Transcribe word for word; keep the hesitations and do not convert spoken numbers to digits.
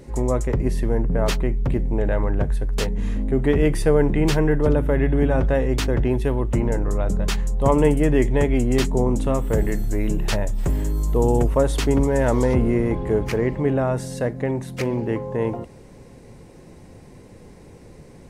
कहूँगा कि इस इवेंट पे आपके कितने डायमंड लग सकते हैं, क्योंकि एक सेवनटीन हंड्रेड वाला फेडेड व्हील आता है, एक थर्टीन से फोर्टीन हंड्रेड आता है। तो हमने ये देखना है कि ये कौन सा फेडेड व्हील है। तो फर्स्ट स्पिन में हमें ये एक क्रेट मिला, सेकंड स्पिन देखते हैं।